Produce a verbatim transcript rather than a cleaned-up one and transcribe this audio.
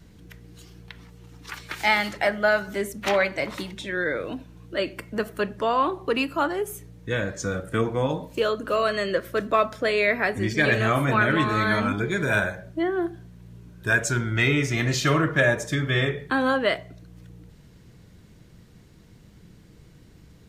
And I love this board that he drew. Like the football, what do you call this? Yeah, it's a field goal. Field goal, and then the football player has his uniform on. He's got a helmet and everything on. on. Look at that. Yeah. That's amazing. And his shoulder pads too, babe. I love it.